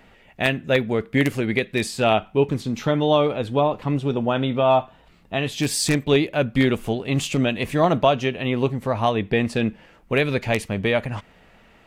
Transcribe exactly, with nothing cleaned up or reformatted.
and they work beautifully. We get this uh, Wilkinson tremolo as well. It comes with a whammy bar, and it's just simply a beautiful instrument. If you're on a budget and you're looking for a Harley Benton, whatever the case may be, I can